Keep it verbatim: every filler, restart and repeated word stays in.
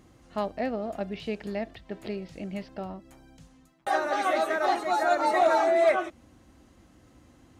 However, Abhishek left the place in his car.